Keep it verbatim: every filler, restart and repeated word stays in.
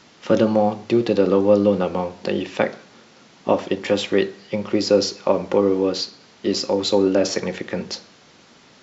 Furthermore, due to the lower loan amount, the effect of interest rate increases on borrowers is also less significant.